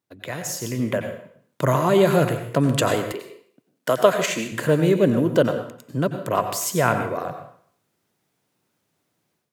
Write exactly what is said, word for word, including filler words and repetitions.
Gas cylinder प्रायः रिक्तं जायते, ततः शीघ्रमेव नूतनं न प्राप्स्यामि वा?